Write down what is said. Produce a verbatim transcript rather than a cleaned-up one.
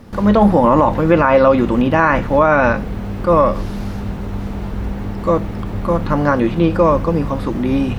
ก็ไม่ต้องห่วงแล้วหรอกไม่เป็นไรเราอยู่ตรงนี้ได้เพราะว่าก็ก็ก็ทำงานอยู่ที่นี่ก็ก็มีความสุขดี